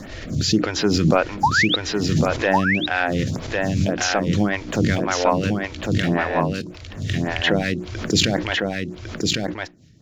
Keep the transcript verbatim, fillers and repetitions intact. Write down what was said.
sequences of buttons, sequences of buttons. Then I, then at some I point took out my wallet, point, took out my wallet, and tried distract my, tried distract my.